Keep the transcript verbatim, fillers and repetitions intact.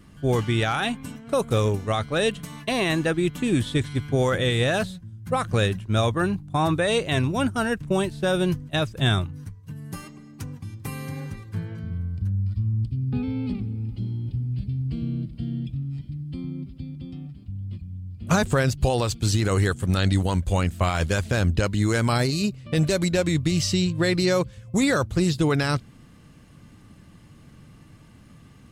four B I, Cocoa, Rockledge, and W two sixty-four A S, Rockledge, Melbourne, Palm Bay, and one hundred point seven F M. Hi friends, Paul Esposito here from ninety-one point five F M W M I E and W W B C Radio. We are pleased to announce